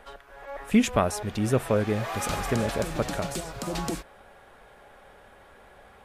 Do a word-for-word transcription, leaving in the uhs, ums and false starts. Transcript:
Viel Spaß mit dieser Folge des Aus dem F F Podcasts.